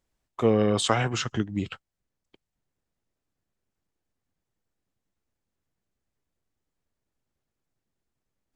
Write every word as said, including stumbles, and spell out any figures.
آه، صحيح بشكل كبير.